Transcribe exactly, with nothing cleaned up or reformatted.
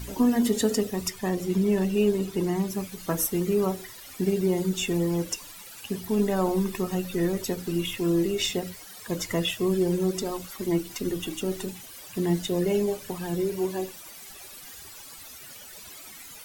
Hakuna chochote katika azimio hili kinaweza kufasiriwa dhidi ya nchi yoyote, kikundi au mtu haki yoyote ya kujishughulisha katika shughuli yoyote au kufanya kitendo chochote kinacholenga kuharibu haki